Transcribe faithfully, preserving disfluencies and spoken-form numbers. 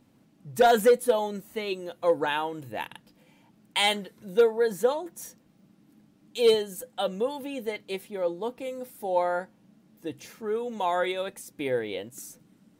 does its own thing around that. And the result is a movie that, if you're looking for the true Mario experience,